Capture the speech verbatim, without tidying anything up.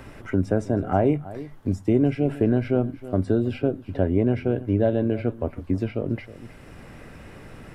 Prinzessin Ai ins Dänische, Finnische, Französische, Italienische, Niederländische, Portugiesische und